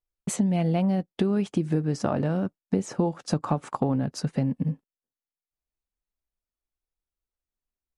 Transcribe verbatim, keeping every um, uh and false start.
bisschen mehr Länge durch die Wirbelsäule bis hoch zur Kopfkrone zu finden.